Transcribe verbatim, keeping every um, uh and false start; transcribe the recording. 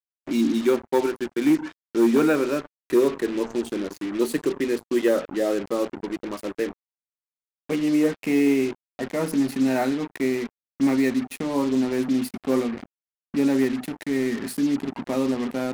y, y yo pobre estoy feliz, pero yo la verdad creo que no funciona así. No sé qué opinas tú ya, ya adentrado un poquito más al tema. Oye, mira que acabas de mencionar algo que me había dicho alguna vez mi psicóloga. Yo le había dicho que estoy muy preocupado, la verdad,